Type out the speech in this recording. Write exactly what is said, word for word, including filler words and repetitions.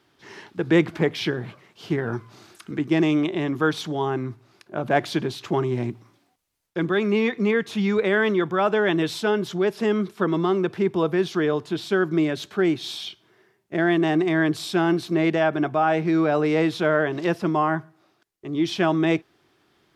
The big picture here, beginning in verse one of Exodus twenty-eight. And bring near, near to you Aaron, your brother, and his sons with him from among the people of Israel to serve me as priests. Aaron and Aaron's sons, Nadab and Abihu, Eleazar and Ithamar. And you shall make